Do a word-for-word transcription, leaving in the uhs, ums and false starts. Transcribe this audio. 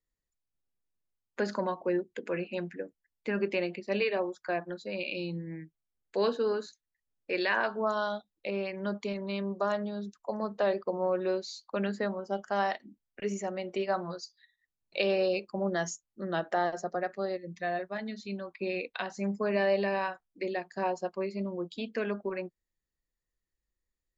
pues como acueducto, por ejemplo, sino que tienen que salir a buscar, no sé, en pozos, el agua, eh, no tienen baños como tal, como los conocemos acá, precisamente, digamos, eh, como unas, una taza para poder entrar al baño, sino que hacen fuera de la, de la casa, pues en un huequito, lo cubren